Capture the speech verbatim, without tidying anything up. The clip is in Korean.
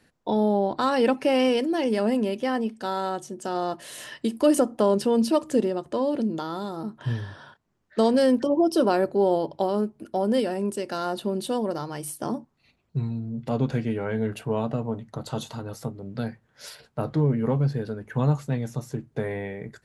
어, 아, 이렇게 옛날 여행 얘기하니까 진짜 잊고 있었던 좋은 추억들이 막 떠오른다. 음. 너는 또 호주 말고 어, 어느 여행지가 좋은 추억으로 남아 있어? 음, 나도 되게 여행을 좋아하다 보니까 자주 다녔었는데, 나도 유럽에서 예전에 교환학생 했었을 때